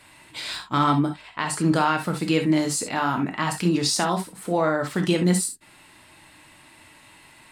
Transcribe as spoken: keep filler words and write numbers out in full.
Um, asking God for forgiveness, um, asking yourself for forgiveness.